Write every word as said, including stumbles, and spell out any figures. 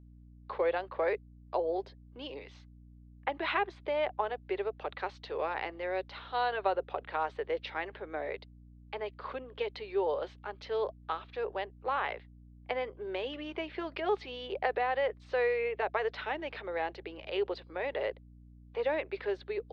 quote-unquote old news. And perhaps they're on a bit of a podcast tour and there are a ton of other podcasts that they're trying to promote and they couldn't get to yours until after it went live. And then maybe they feel guilty about it so that by the time they come around to being able to promote it, they don't, because we